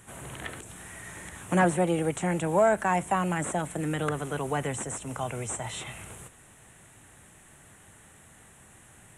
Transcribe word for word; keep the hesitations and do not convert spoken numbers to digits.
When I was ready to return to work, I found myself in the middle of a little weather system called a recession.